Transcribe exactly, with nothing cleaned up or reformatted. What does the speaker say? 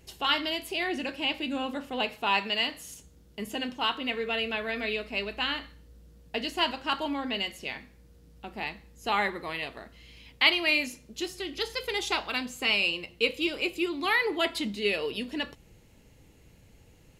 Five minutes here. Is it okay if we go over for like five minutes? Instead of plopping everybody in my room, are you okay with that? I just have a couple more minutes here. Okay. Sorry, we're going over. Anyways, just to just to finish up what I'm saying, if you if you learn what to do, you can